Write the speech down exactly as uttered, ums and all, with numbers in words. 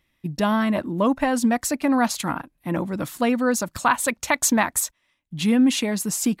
We dine at Lopez Mexican Restaurant, and over the flavors of classic Tex-Mex, Jim shares the secret